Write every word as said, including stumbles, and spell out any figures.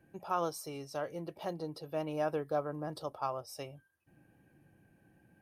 Policies are independent of any other governmental policy.